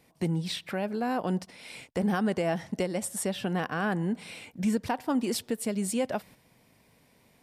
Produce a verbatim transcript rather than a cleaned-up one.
The Niche Traveler. Und der Name, der, der lässt es ja schon erahnen. Diese Plattform, die ist spezialisiert auf